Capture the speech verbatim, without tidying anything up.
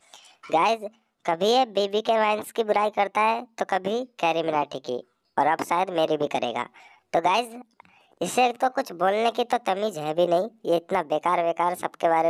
Guys कभी ये बीबी के वाइन्स की बुराई करता है तो कभी कैरी मिनाटी की, और अब शायद मेरी भी करेगा। तो गाइज इसे तो कुछ बोलने की तो तमीज़ है भी नहीं, ये इतना बेकार बेकार सबके बारे